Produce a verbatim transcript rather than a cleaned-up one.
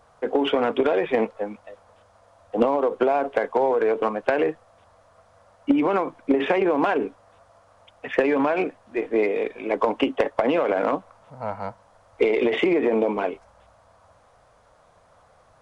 recursos naturales en, en, en oro, plata, cobre, otros metales, y bueno, les ha ido mal, les ha ido mal desde la conquista española, ¿no? Ajá. Eh, les sigue yendo mal.